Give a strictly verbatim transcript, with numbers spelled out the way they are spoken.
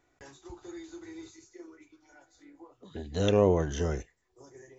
здорово джой